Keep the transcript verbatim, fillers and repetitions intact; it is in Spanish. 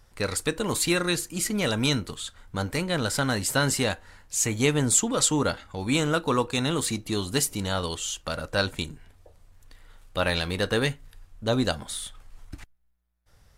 que respeten los cierres y señalamientos, mantengan la sana distancia, se lleven su basura o bien la coloquen en los sitios destinados para tal fin. Para En la Mira T V, David Amos.